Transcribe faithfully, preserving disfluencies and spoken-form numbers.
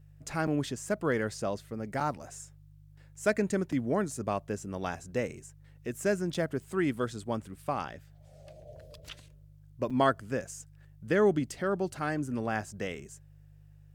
a time when we should separate ourselves from the godless. Second Timothy warns us about this in the last days. It says in chapter three, verses one through five, "But mark this, there will be terrible times in the last days.